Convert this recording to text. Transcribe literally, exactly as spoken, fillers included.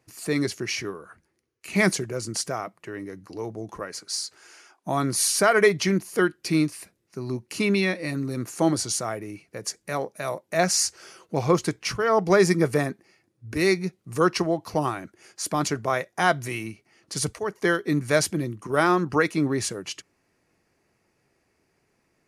thing is for sure. Cancer doesn't stop during a global crisis. On Saturday, June thirteenth, the Leukemia and Lymphoma Society, that's L L S, will host a trailblazing event, Big Virtual Climb, sponsored by AbbVie, to support their investment in groundbreaking research